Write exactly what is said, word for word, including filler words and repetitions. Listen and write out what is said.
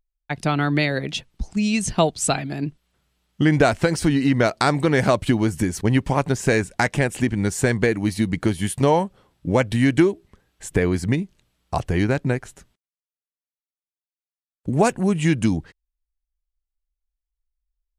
impact on our marriage. Please help Simon. Linda, thanks for your email. I'm going to help you with this. When your partner says, I can't sleep in the same bed with you because you snore, what do you do? Stay with me. I'll tell you that next. What would you do